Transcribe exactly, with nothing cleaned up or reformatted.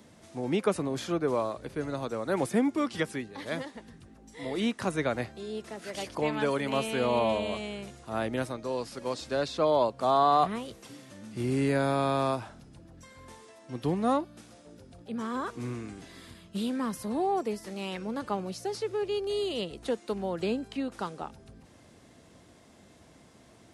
もうミカさんの後ろでは エフエム 那覇ではねもう扇風機がついてねもういい風がねいい風が吹き込んでおりますよ。はい、皆さんどうお過ごしでしょうか。はい、いやもうどんな今、うん、今そうですねもうなんかもう久しぶりにちょっともう連休感が